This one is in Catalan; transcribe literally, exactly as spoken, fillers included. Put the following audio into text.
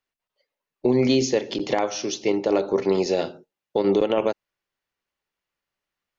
Un llis arquitrau sustenta la cornisa, on dóna el vessant.